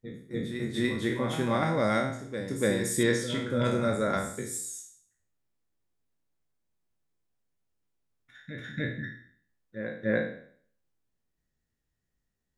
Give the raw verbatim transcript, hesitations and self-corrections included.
De, de, de continuar lá, muito bem, se esticando nas árvores. É, é,